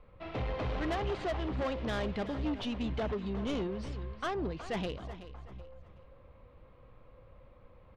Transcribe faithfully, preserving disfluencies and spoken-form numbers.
For ninety-seven point nine W G B W News, I'm Lisa Hale.